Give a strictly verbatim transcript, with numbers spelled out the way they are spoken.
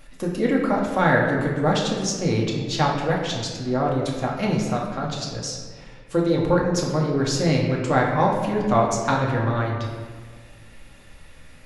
If the theater caught fire, you could rush to the stage and shout directions to the audience without any self-consciousness, for the importance of what you were saying would drive all fear thoughts out of your mind.